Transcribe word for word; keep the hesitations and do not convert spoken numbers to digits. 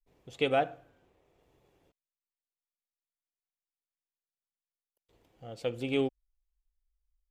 उसके बाद हाँ, सब्ज़ी के ऊपर